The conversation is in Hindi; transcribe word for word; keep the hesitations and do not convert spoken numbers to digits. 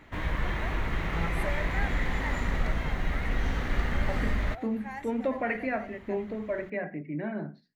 तुम तुम तो पढ़ के आती तुम तो पढ़ के आती थी ना।